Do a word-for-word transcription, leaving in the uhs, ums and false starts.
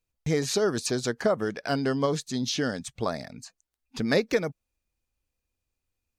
His services are covered under most insurance plans. To make an